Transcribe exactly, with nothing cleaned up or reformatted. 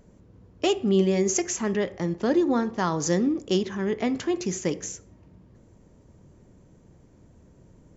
eight million six hundred thirty-one thousand eight hundred twenty-six,